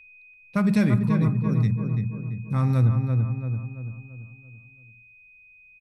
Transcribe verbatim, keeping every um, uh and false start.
Tabii tabii. Tabii tabii. Koding, koding, koding. Anladım, anladım, anladım.